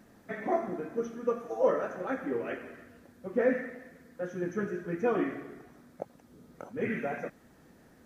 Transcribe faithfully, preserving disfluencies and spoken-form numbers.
I crumpled and pushed through the floor. That's what I feel like. Okay? That should intrinsically tell you. Maybe that's a